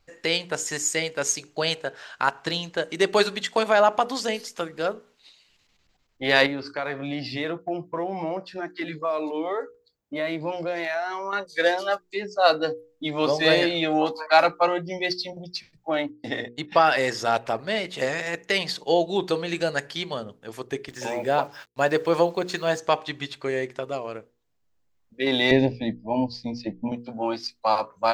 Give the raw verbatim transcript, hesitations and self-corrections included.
setenta, sessenta, cinquenta, a trinta, e depois o Bitcoin vai lá para duzentos, tá ligado? E aí os caras ligeiro comprou um monte naquele valor, e aí vão ganhar uma grana pesada. E você e o outro cara parou de investir em Bitcoin. E pa... Exatamente, é, é tenso. Ô, Gu, estão me ligando aqui, mano. Eu vou ter que desligar, Opa. mas depois vamos continuar esse papo de Bitcoin aí que tá da hora. Beleza, Felipe. Vamos sim, sempre muito bom esse papo. Vai